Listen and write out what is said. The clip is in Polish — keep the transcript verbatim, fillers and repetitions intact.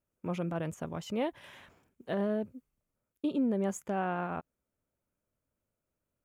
Morzem Barentsa właśnie. I inne miasta